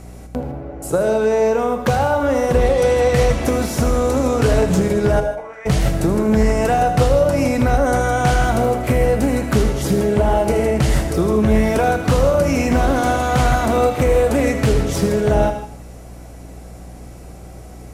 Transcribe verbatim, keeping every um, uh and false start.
सवेरों का मेरे तू सूरज लागे, तू मेरा कोई ना होके भी कुछ लागे, तू मेरा कोई ना होके भी कुछ लागे।